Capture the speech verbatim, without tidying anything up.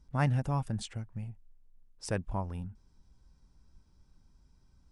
"Mine hath often struck me," said Pauline.